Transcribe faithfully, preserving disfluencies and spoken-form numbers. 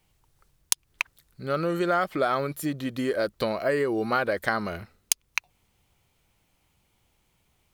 Nyɔnuvi la ƒle aŋutiɖiɖi etɔ̃ eye wòma ɖeka me.